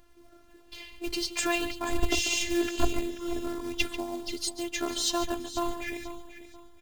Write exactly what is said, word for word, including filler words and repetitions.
It is drained by the Schuylkill River, which forms its natural southern boundary.